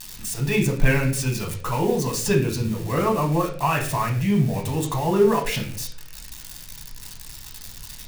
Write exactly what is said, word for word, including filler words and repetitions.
So these appearances of coals or cinders in the world are what I find you mortals call eruptions.